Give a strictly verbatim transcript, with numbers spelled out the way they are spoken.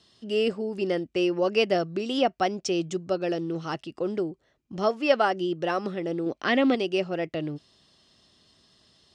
ಮಲ್ಲಿಗೆ ಹೂವಿನಂತೆ ಒಗೆದ ಬಿಳಿಯ ಪಂಚೆ ಜುಬ್ಬಗಳನ್ನು ಹಾಕಿಕೊಂಡು ಭವ್ಯವಾಗಿ ಬ್ರಾಹ್ಮಣನು ಅರಮನೆಗೆ ಹೊರಟನು